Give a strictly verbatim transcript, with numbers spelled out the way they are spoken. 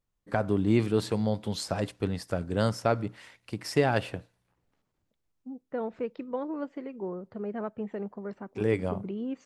Mercado Livre ou se eu monto um site pelo Instagram, sabe? O que que você acha? Então, Fê, que bom que você ligou. Eu também estava pensando em conversar com você Legal. sobre isso.